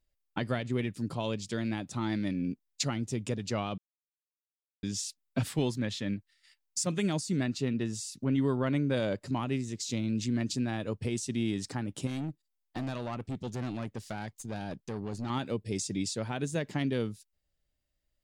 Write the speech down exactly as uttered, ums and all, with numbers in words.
I graduated from college during that time, and trying to get a job is a fool's mission. Something else you mentioned is when you were running the commodities exchange, you mentioned that opacity is kind of king, and that a lot of people didn't like the fact that there was not opacity. So how does that kind of